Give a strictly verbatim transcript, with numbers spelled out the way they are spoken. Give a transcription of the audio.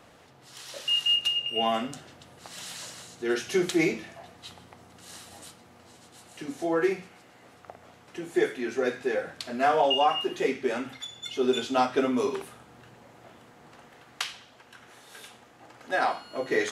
One. There's two feet. two forty. two fifty is right there. And now I'll lock the tape in so that it's not going to move. Now, okay.